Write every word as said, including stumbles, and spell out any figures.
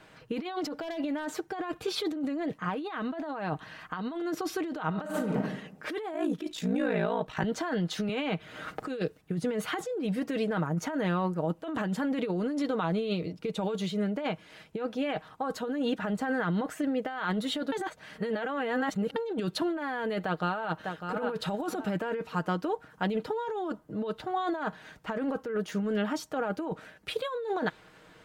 일회용 젓가락이나 숟가락, 티슈 등등은 아예 안 받아와요. 안 먹는 소스류도 안 받습니다. 그래, 이게 중요해요. 반찬 중에 그 요즘엔 사진 리뷰들이나 많잖아요. 어떤 반찬들이 오는지도 많이 이렇게 적어주시는데 여기에 어 저는 이 반찬은 안 먹습니다. 안 주셔도 나라와야 나 형님 요청란에다가 그런 걸 적어서 배달을 받아도 아니면 통화로 뭐 통화나 다른 것들로 주문을 하시더라도 필요 없는 건